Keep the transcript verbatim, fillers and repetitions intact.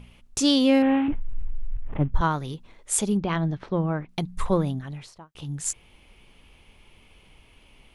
"Dear," said Polly, sitting down on the floor and pulling on her stockings.